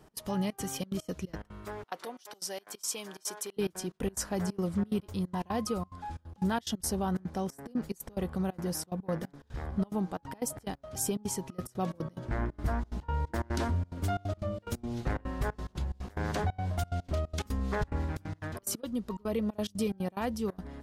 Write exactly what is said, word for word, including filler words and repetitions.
исполняется семьдесят лет. О том, что за эти семь десятилетий происходило в мире и на радио, в нашем с Иваном Толстым, историком Радио Свобода, новом подкасте «семьдесят лет свободы». Сегодня поговорим о рождении радио